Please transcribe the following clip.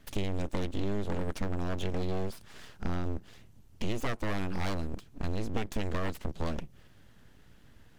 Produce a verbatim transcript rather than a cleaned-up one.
scheme that they'd use, whatever terminology they use. Um, he's out there on an island, and these Big Ten guards can play.